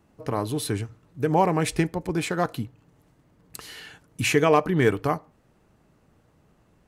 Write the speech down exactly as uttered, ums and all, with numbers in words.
atraso, ou seja, demora mais tempo para poder chegar aqui. E chega lá primeiro, tá?